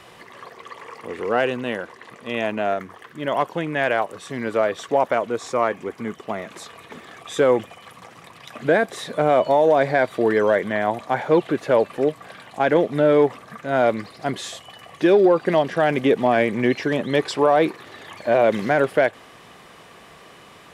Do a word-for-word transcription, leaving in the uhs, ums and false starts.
was right in there. And um, you know, I'll clean that out as soon as I swap out this side with new plants. So that's uh, all I have for you right now. I hope it's helpful. I don't know, um, I'm still working on trying to get my nutrient mix right. Um, matter of fact,